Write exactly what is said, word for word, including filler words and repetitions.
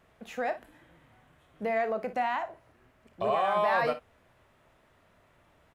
trip. There, look at that. We oh, got our value.